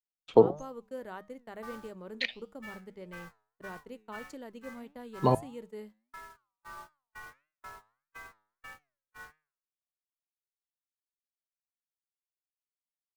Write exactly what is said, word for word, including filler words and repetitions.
ஓ! பாப்பாவுக்கு ராத்திரி தர வேண்டிய மருந்து குடுக்க மறந்துட்டேனே. ராத்திரி காய்ச்சல் அதிகமாயிட்டா என்ன மா செய்யறது?